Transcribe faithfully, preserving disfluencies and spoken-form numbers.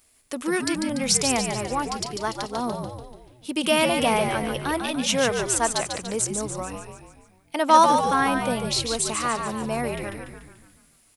The brute didn't understand that I wanted to be left alone. He began again on the unendurable subject of Miss Milroy, and of all the fine things she was to have when he married her.